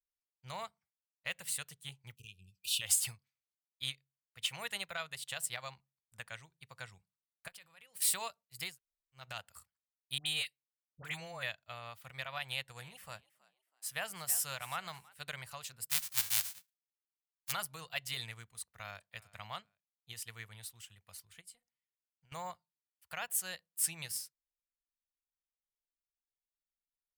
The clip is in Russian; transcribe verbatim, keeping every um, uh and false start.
Но это все-таки неправда, к счастью. И почему это неправда, сейчас я вам докажу и покажу. Как я говорил, все здесь на датах. И прямое э, формирование этого мифа связано с романом Федора Михайловича Достоевского «Бесы». У нас был отдельный выпуск про этот роман. Если вы его не слушали, послушайте. Но вкратце цимис